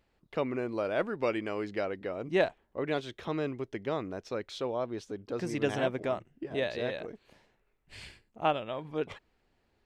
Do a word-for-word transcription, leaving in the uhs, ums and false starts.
coming in and let everybody know he's got a gun. Yeah. Why would he not just come in with the gun? That's like so obvious that he doesn't. Because he doesn't have, have a gun. Yeah, yeah, exactly. Yeah, yeah. I don't know, but